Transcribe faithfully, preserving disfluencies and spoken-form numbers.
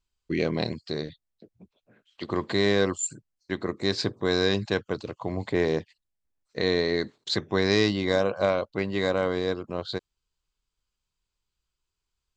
Obviamente. Yo creo que al f- yo creo que se puede interpretar como que eh, se puede llegar a, pueden llegar a ver, no sé,